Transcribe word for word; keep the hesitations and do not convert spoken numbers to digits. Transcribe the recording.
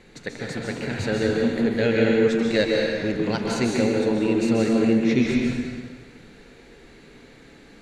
Picasso, Picasso, there from Cardona was together with Black Cinco was on the inside, William Chief.